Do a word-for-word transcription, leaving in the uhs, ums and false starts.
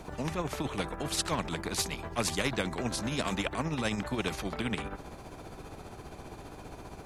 onwelvoeglik of skadelik is nie. As jy dink ons nie aan die aanlyn kode voldoen nie,